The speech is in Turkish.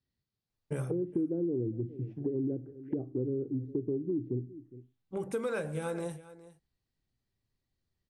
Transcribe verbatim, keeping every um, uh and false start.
Yani O şeyden dolayıdır. Şişli'de emlak fiyatları yüksek olduğu için muhtemelen yani